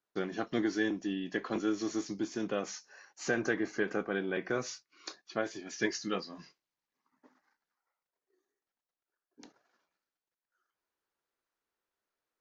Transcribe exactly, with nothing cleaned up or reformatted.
Ich habe nur gesehen, die, der Konsensus ist ein bisschen, dass Center gefehlt hat bei den Lakers. Ich weiß nicht, was denkst du da so?